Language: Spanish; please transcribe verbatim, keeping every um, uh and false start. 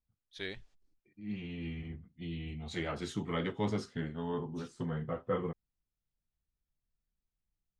Sí. y, y no sé, a veces subrayo cosas que digo, esto me va a impactar.